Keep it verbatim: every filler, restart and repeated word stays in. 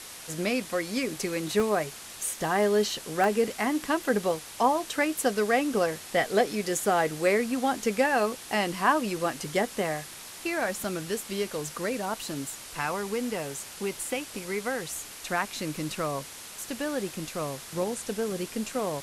is made for you to enjoy. Stylish, rugged, and comfortable, all traits of the Wrangler that let you decide where you want to go and how you want to get there. Here are some of this vehicle's great options: power windows with safety reverse, traction control, stability control, roll stability control,